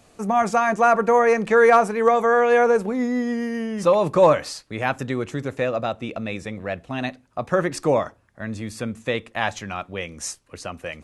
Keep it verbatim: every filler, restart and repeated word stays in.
Mars Science Laboratory and Curiosity rover earlier this week. So of course, we have to do a truth or fail about the amazing red planet. A perfect score earns you some fake astronaut wings or something.